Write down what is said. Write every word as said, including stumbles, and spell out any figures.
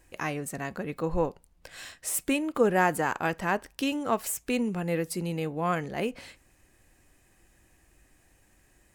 आयोजना गरेको हो। स्पिनको राजा अर्थात् किङ अफ स्पिन भनेर चिनिने वार्नलाई